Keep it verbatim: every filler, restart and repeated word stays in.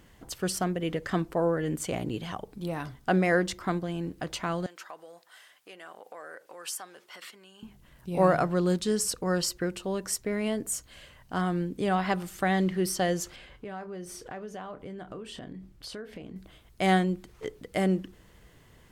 It's for somebody to come forward and say, I need help. Yeah. A marriage crumbling, a child in trouble, you know, or, or some epiphany, yeah. or a religious or a spiritual experience. Um, you know, I have a friend who says, you know, I was I was out in the ocean surfing, and and